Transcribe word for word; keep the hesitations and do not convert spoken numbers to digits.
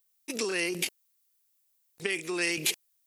Big league. Big league.